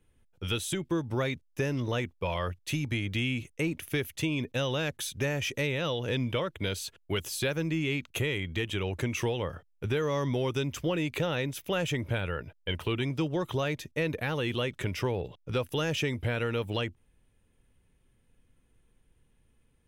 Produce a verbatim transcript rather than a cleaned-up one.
The Super Bright Thin Light Bar T B D eight fifteen L X A L in darkness with seventy-eight K digital controller. There are more than twenty kinds flashing pattern, including the work light and alley light control. The flashing pattern of light